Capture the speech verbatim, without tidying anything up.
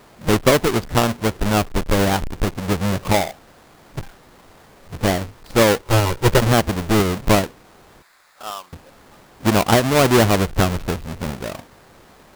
they felt it was conflict enough that they asked if they could give me a call. Okay, so, uh, which I'm happy to do, but, um, you know, I have no idea how this conversation is going to go.